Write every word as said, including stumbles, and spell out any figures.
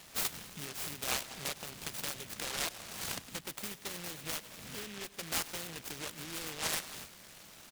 you see that methane percentage go up. But the key thing is that in with the methane, which is what we really want,